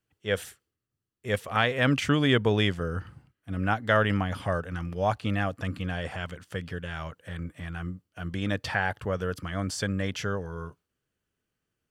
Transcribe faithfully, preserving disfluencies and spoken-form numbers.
if if I am truly a believer and I'm not guarding my heart and I'm walking out thinking I have it figured out and and I'm I'm being attacked, whether it's my own sin nature or